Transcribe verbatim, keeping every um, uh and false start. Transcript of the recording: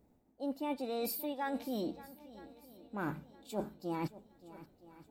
因听一个水工去嘛足惊。